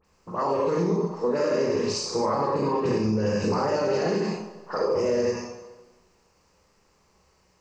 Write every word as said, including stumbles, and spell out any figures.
عمل قمه وجاب ايفرست، هو عمل قمه في العالم يعني